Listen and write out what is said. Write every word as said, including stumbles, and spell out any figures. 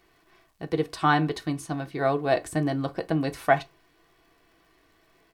a bit of time between some of your old works and then look at them with fresh